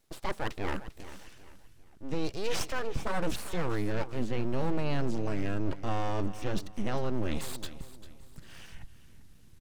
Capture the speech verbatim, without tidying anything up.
stuff like that. The eastern part of Syria is a no man's land of just hell and waste.